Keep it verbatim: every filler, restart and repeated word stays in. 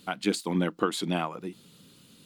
not just on their personality.